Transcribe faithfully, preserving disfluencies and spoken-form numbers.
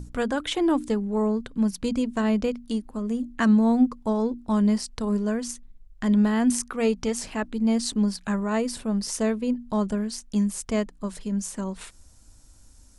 Production of the world must be divided equally among all honest toilers, and man's greatest happiness must arise from serving others instead of himself.